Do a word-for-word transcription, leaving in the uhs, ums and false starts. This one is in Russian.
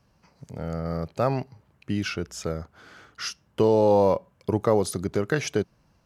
Там пишется, что руководство ГТРК считает